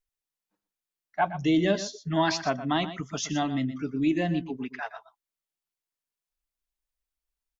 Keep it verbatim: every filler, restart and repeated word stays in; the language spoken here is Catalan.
Cap d'elles no ha estat mai professionalment produïda ni publicada.